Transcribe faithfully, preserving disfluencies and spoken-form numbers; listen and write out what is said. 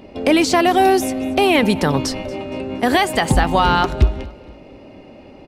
Elle est chaleureuse et invitante. Reste à savoir